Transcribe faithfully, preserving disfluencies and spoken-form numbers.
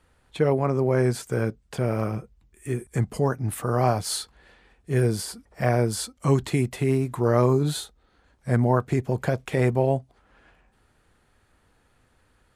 Joe, one of the ways that uh, is important for us is as O T T grows and more people cut cable,